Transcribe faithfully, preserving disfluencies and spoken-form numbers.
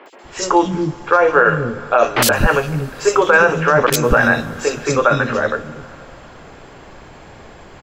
single driver, um, dynamic, single dynamic driver, single dynamic, single dynamic driver.